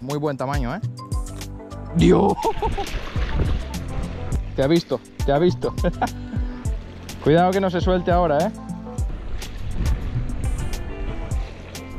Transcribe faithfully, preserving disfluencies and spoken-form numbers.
Muy buen tamaño, ¿eh? ¡Dios! Te ha visto, te ha visto. Cuidado que no se suelte ahora, ¿eh?